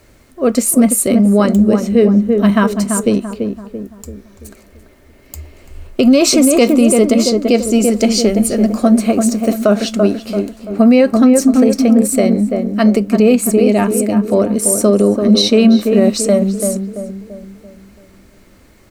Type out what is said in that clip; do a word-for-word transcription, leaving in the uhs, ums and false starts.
or dismissing one with whom I have to speak. Ignatius gives these, addition, gives these additions in the context of the first week, when we are contemplating sin, and the grace we are asking for is sorrow and shame for our sins.